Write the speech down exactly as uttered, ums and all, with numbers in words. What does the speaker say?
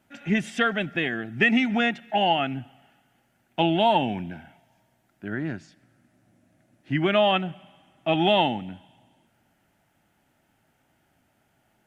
his servant there. Then he went on alone. There he is. He went on alone.